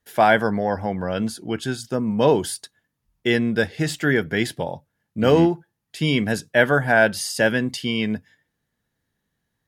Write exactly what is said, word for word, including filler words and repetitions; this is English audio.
five or more home runs, which is the most in the history of baseball. No mm-hmm. team has ever had seventeen